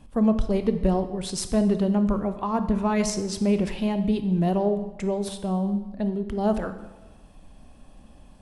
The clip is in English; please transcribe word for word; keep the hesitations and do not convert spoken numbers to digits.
From a plated belt were suspended a number of odd devices made of hand-beaten metal, drill stone, and loop leather.